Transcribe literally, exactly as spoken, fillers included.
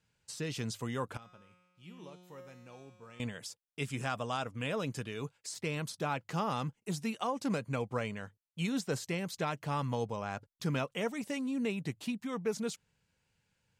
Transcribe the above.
Decisions for your company. You look for the no-brainers. If you have a lot of mailing to do, Stamps dot com is the ultimate no-brainer. Use the Stamps dot com mobile app to mail everything you need to keep your business